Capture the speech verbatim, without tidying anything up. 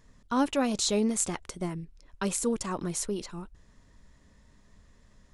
After I had shown the step to them, I sought out my sweetheart.